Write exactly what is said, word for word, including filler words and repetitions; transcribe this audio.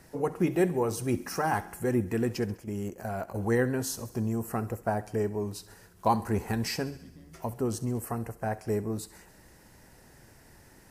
What we did was we tracked very diligently uh, awareness of the new front of pack labels, comprehension mm-hmm. of those new front of pack labels,